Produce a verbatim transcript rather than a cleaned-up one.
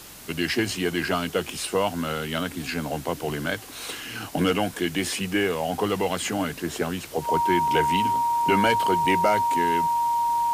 Le déchet, s'il y a déjà un tas qui se forme, il y en a qui ne se gêneront pas pour les mettre. On a donc décidé, en collaboration avec les services propreté de la ville, de mettre des bacs